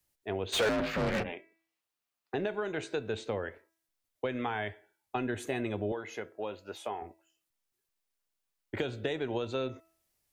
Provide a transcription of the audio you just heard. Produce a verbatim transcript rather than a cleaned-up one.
and was served Friday night. I never understood this story when my understanding of worship was the songs. Because David was a